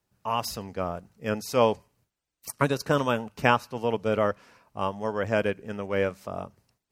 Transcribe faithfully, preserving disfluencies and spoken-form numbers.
awesome God. And so I just kind of want to cast a little bit our um, where we're headed in the way of uh,